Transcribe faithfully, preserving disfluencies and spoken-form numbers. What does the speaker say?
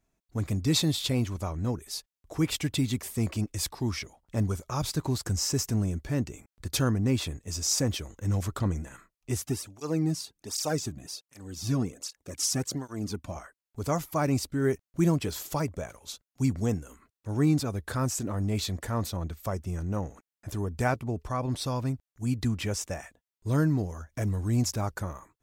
When conditions change without notice, quick strategic thinking is crucial, and with obstacles consistently impending, determination is essential in overcoming them. It's this willingness, decisiveness, and resilience that sets Marines apart. With our fighting spirit, we don't just fight battles, we win them. Marines are the constant our nation counts on to fight the unknown, and through adaptable problem solving, we do just that. Learn more at marines dot com.